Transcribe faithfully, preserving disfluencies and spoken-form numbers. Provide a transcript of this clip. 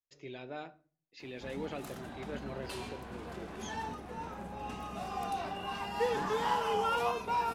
destil·lada si les aigües alternatives no resulten productives.